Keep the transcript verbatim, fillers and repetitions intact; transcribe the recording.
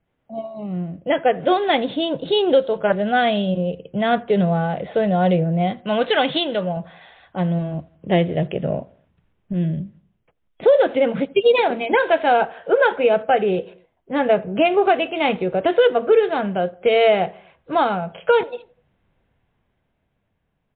うん。なんかどんなに頻、頻度とかじゃないなっていうのは、そういうのあるよね。まあもちろん頻度も、あの、大事だけど。うん。そういうのってでも不思議だよね。なんかさ、うまくやっぱり、なんだ、言語化できないというか、例えばグルさんだって、まあ、期間に